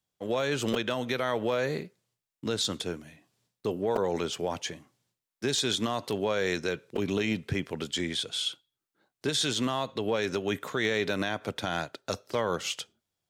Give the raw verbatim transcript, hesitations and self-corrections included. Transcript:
ways when we don't get our way, listen to me. The world is watching. This is not the way that we lead people to Jesus. This is not the way that we create an appetite, a thirst